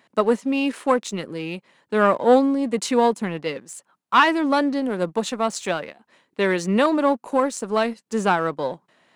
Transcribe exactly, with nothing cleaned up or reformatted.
But with me, fortunately, there are only the two alternatives, either London or the bush of Australia. There is no middle course of life desirable.